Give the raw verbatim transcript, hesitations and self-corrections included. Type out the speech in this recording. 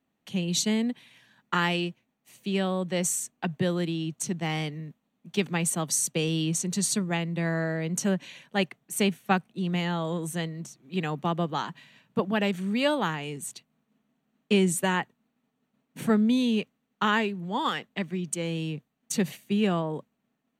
I feel this ability to then give myself space and to surrender and to like say fuck emails and, you know, blah, blah, blah. But what I've realized is that for me, I want every day to feel